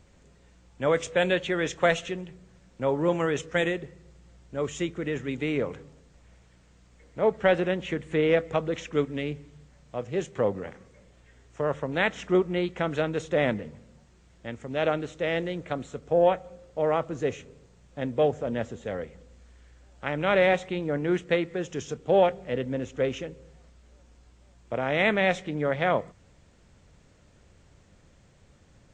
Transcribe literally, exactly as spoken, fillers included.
No expenditure is questioned, no rumor is printed, no secret is revealed. No president should fear public scrutiny of his program, for from that scrutiny comes understanding, and from that understanding comes support or opposition, and both are necessary. I am not asking your newspapers to support an administration, but I am asking your help